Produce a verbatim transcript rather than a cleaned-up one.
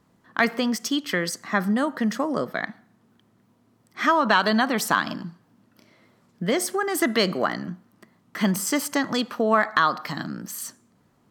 are things teachers have no control over. How about another sign? This one is a big one. Consistently poor outcomes.